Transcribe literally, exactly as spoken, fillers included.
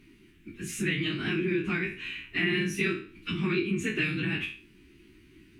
svängen överhuvudtaget. Så jag har väl insett det under det här